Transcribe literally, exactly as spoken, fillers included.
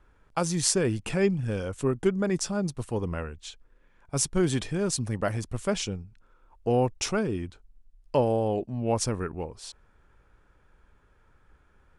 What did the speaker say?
As you say, he came here for a good many times before the marriage. I suppose you'd hear something about his profession, or trade, or whatever it was.